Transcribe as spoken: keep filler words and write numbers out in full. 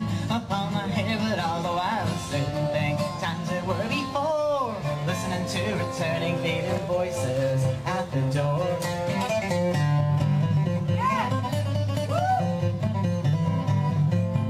upon my head, but although I was certain things, times that were before, listening to returning faded voices at the door.